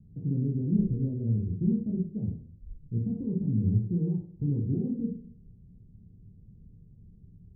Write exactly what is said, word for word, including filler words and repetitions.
このメディアにも取り上げられる、注目されつつあります。佐藤さんの目標はこの豪雪